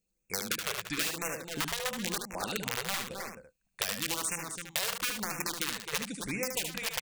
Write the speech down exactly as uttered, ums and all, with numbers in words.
എന്റെ എഴുത്തുകാരന് ലോകമുള്ള പല ലോകങ്ങളുണ്ട്. കഴിഞ്ഞ ദിവസം എനിക്ക് ഫ്രീ ആയിട്ട്